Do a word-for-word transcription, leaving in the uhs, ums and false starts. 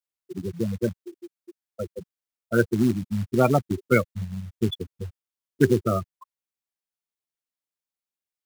Adesso qui non si parla più, però, mhmm, questo questo sta